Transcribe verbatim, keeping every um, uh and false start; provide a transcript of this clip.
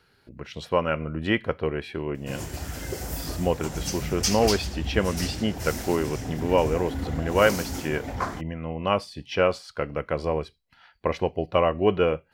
У большинства, наверное, людей, которые сегодня смотрят и слушают новости, чем объяснить такой вот небывалый рост заболеваемости именно у нас сейчас, когда, казалось, прошло полтора года